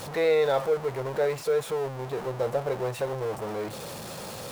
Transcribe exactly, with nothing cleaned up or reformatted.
que en Apple pues yo nunca he visto eso mucho, con tanta frecuencia como con Levi's.